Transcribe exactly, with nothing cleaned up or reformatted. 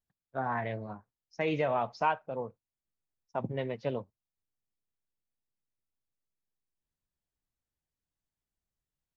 अरे वाह, सही जवाब, सात करोड़। सपने में, चलो।